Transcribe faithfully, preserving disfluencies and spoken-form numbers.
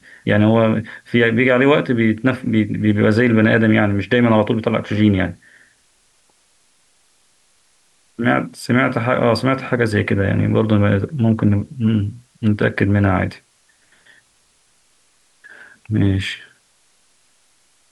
يعني هو في بيجي عليه وقت بيتنف... بي- بيبقى زي البني ادم، يعني مش دايما على طول بيطلع اكسجين يعني. سمعت سمعت حاجه اه سمعت حاجه زي كده يعني برضه، ممكن ن- مم، نتاكد منها عادي. ماشي.